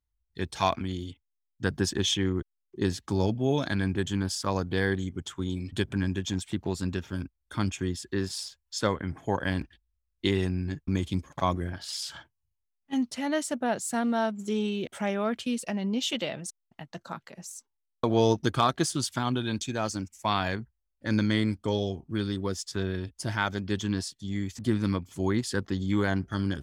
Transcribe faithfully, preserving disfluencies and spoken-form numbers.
it taught me that this issue is global, and Indigenous solidarity between different Indigenous peoples in different countries is so important in making progress. And tell us about some of the priorities and initiatives at the caucus. Well, the caucus was founded in two thousand five, and the main goal really was to, to have Indigenous youth, give them a voice at the U N Permanent